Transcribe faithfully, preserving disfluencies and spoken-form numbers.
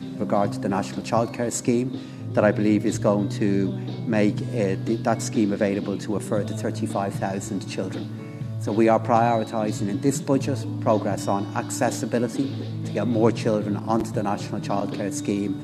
regard to the National Childcare Scheme that I believe is going to make uh, that scheme available to a further thirty-five thousand children. So we are prioritising in this budget progress on accessibility to get more children onto the National Childcare Scheme.